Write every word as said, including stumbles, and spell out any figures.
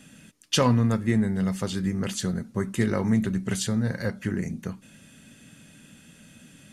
Ciò non avviene nella fase di immersione poiché l'aumento di pressione è più lento.